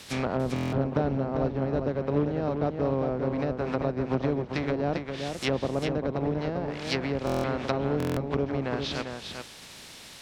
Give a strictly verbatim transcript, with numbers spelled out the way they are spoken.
representant a la Generalitat de Catalunya, el cap del Gabinet de Radiodifusió Agustí Gallard i el Parlament de Catalunya hi havia representant en Coromines.